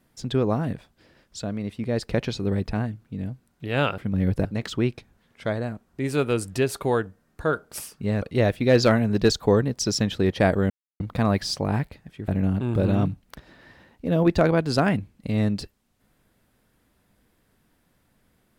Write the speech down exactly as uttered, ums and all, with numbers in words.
listen to it live. So, I mean, if you guys catch us at the right time, you know, yeah, familiar with that, next week, try it out. These are those Discord perks. Yeah. Yeah. If you guys aren't in the Discord, it's essentially a chat room, kind of like Slack, if you're or not. Mm-hmm. But, um, you know, we talk about design, and